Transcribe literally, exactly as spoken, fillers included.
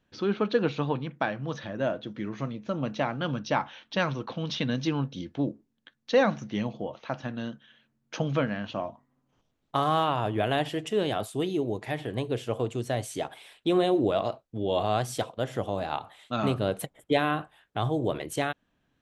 所以说这个时候你摆木材的，就比如说你这么架那么架，这样子空气能进入底部，这样子点火它才能充分燃烧。啊，原来是这样，所以我开始那个时候就在想，因为我我小的时候呀，那嗯个在家，然后我们家。